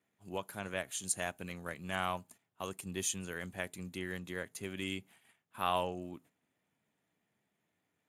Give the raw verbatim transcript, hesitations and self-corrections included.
what kind of action is happening right now, how the conditions are impacting deer and deer activity, how